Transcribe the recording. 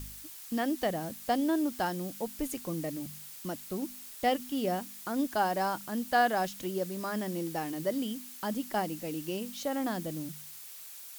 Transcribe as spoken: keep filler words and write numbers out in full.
ನಂತರ ತನ್ನನ್ನು ತಾನು ಒಪ್ಪಿಸಿಕೊಂಡನು ಮತ್ತು ಟರ್ಕಿಯ ಅಂಕಾರಾ ಅಂತಾರಾಷ್ಟ್ರೀಯ ವಿಮಾನ ನಿಲ್ದಾಣದಲ್ಲಿ ಅಧಿಕಾರಿಗಳಿಗೆ ಶರಣಾದನು.